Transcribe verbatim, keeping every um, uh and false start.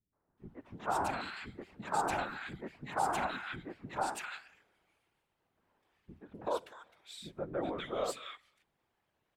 It's time, it's time, it's time, it's time. His purpose, that there was a